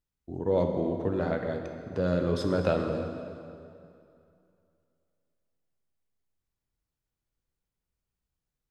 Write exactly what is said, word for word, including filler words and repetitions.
ورعب وكل حاجة عادي، ده لو سمعت عنه يعني.